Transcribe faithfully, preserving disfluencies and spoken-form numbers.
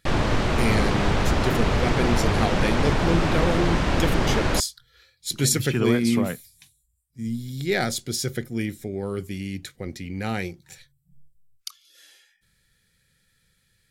and different weapons and how they look loaded out on different ships. Specifically, right. yeah, specifically for the twenty-ninth.